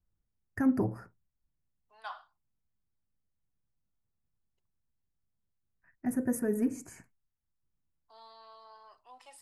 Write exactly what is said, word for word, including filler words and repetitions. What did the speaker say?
Cantor. Não. Essa pessoa existe? Hum, em que